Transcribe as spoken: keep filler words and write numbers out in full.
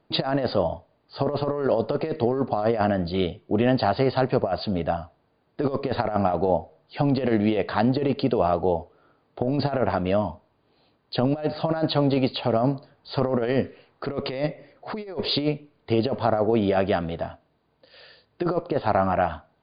공동체 안에서 서로서로를 어떻게 돌봐야 하는지 우리는 자세히 살펴봤습니다. 뜨겁게 사랑하고 형제를 위해 간절히 기도하고 봉사를 하며 정말 선한 청지기처럼 서로를 그렇게 후회 없이 대접하라고 이야기합니다. 뜨겁게 사랑하라.